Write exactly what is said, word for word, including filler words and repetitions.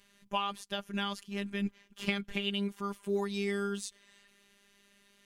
Bob Stefanowski had been campaigning for four years.